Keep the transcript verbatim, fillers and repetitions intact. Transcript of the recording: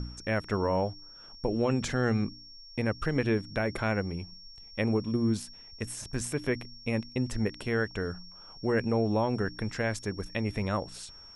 after all, but one term in a primitive dichotomy, and would lose its specific and intimate character were it no longer contrasted with anything else.